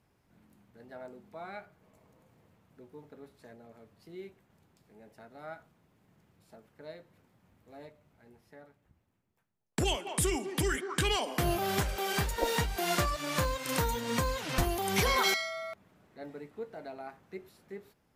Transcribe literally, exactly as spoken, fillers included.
Dan jangan lupa dukung terus channel Hopchick dengan cara subscribe, like, and share. One, two, three, come on! Dan berikut adalah tips-tips